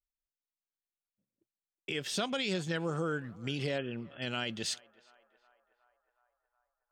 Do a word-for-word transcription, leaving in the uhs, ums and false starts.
if somebody has never heard Meathead and, and I discuss